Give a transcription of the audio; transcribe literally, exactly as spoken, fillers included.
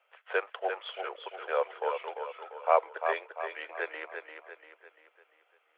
Zentrums für Ozeanforschung haben Bedenken wegen der Nebenleben.